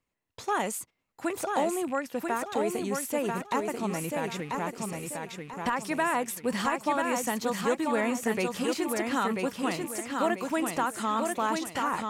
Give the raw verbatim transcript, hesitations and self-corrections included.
Plus, Quince Plus, only works with Quince factories that use safe and ethical manufacturing practices. Pack your bags with high-quality essentials you'll be wearing for vacations to come with Quince. Go to quince dot com slash pack